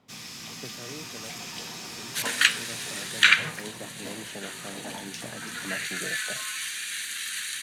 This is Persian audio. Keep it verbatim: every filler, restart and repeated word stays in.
فشاری کلاس وقتی نمیشناختن و همیشه ازش کمک میگرفتن.